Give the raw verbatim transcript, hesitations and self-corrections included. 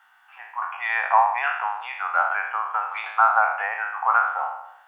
Porque aumenta o nível da pressão sanguínea nas artérias do coração.